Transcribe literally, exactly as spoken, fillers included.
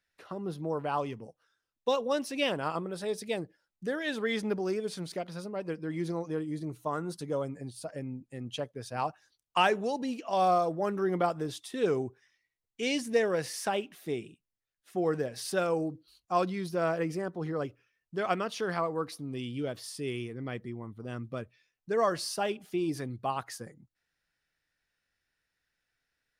becomes more valuable. But once again, I'm going to say this again, there is reason to believe there's some skepticism, right? They're, they're using, they're using funds to go and, and, and, and check this out. I will be uh, wondering about this too. Is there a site fee for this? So I'll use uh, an example here. Like there, I'm not sure how it works in the U F C, and there might be one for them, but there are site fees in boxing.